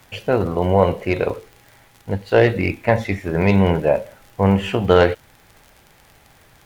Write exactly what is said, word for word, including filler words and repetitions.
Anect-a d lumuṛ n tilawt, netta i d-yekkan si tedmi n umdan, ur ncudd ɣer